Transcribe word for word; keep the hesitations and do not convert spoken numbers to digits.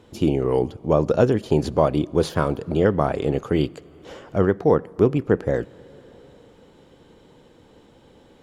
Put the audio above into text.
eighteen-year-old, while the other teen's body was found nearby in a creek. A report will be prepared.